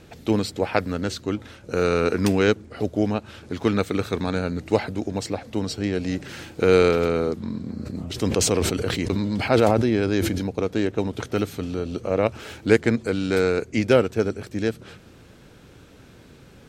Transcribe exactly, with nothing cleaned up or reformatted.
تونس توحدنا الناس كل، آه النواب، حكومة، الكلنا في الآخر معناها نتوحدوا ومصلحة تونس هي اللي آه باش تنتصر في الأخير. حاجة عادية هذه في ديمقراطية كونه تختلف الآراء، لكن إدارة هذا الاختلاف